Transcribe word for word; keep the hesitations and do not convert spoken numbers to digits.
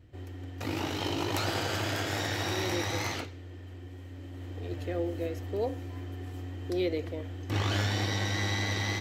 ये क्या हो गया इसको, ये देखें